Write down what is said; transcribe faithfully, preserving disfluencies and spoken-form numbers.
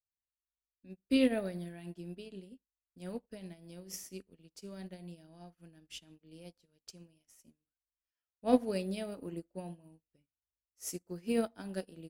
Mpira wenye rangi mbili, nyeupe na nyeusi ulitiwa ndani ya wavu na mshambuliaji wa timu ya Simba. Wavu wenyewe ulikuwa mweupe. Siku hiyo anga ilikuwa